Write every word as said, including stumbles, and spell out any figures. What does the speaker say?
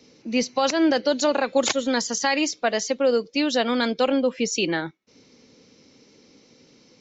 Disposen de tots els recursos necessaris per a ser productius en un entorn d'oficina.